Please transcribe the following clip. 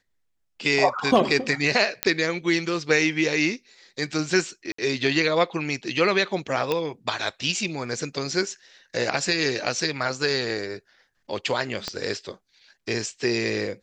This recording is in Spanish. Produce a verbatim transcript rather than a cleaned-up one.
que, te- que tenía, tenía un Windows Baby ahí. Entonces eh, yo llegaba con mi, yo lo había comprado baratísimo en ese entonces, eh, hace, hace más de ocho años de esto. Este,